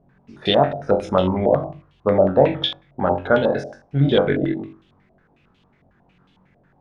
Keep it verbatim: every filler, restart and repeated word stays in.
Pferd setzt man nur, wenn man denkt, man könne es wiederbeleben.